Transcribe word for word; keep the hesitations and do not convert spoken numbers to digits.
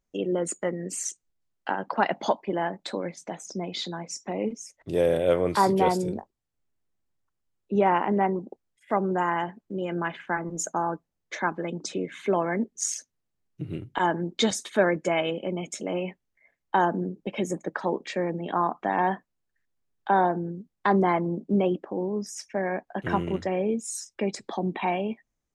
Lisbon's uh, quite a popular tourist destination, I suppose. Yeah, everyone's and suggested. Then, yeah, and then from there, me and my friends are traveling to Florence, mm-hmm. um, just for a day in Italy, um, because of the culture and the art there. Um, and then Naples for a couple mm. days, go to Pompeii.